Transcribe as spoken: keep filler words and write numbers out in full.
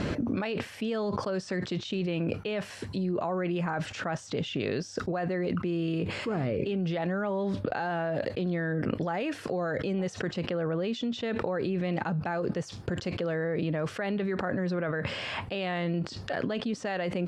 might feel closer to cheating if you already have trust issues, whether it be right. in general uh, in your life or in this particular relationship or even about this particular, you know, friend of your partner's or whatever. And uh, like you said, I think